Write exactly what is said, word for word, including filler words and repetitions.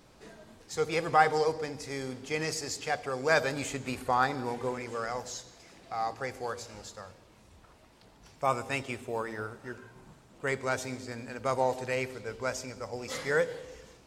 So if you have your Bible open to Genesis chapter eleven, you should be fine. We won't go anywhere else. Uh, I'll pray for us and we'll start. Father, thank you for your, your great blessings and, and above all today for the blessing of the Holy Spirit.